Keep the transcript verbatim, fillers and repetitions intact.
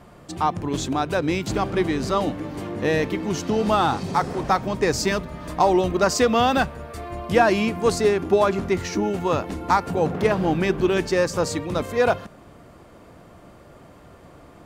Aproximadamente, tem uma previsão é, que costuma estar acontecendo ao longo da semana. E aí você pode ter chuva a qualquer momento durante esta segunda-feira.